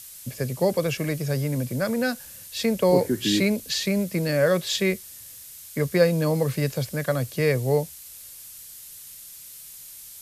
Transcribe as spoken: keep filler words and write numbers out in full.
επιθετικό, οπότε σου λέει τι θα γίνει με την άμυνα. Συν, το, όχι, όχι. συν, συν την ερώτηση, η οποία είναι όμορφη γιατί θα την έκανα και εγώ.